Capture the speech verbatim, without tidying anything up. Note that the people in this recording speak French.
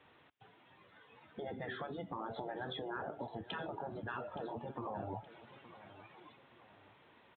Il était choisi par l'Assemblée nationale entre quatre candidats présentés par l'ordre.